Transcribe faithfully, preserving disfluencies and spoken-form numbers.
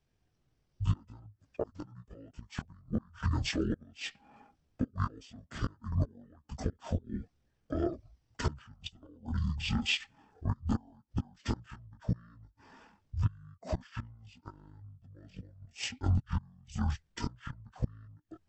Yeah, again, identity politics are being waged against all of us, but we also can't ignore like the cultural uh, tensions that already exist. I mean, there, there's tension between the Christians and the Muslims and the Jews. There's tension between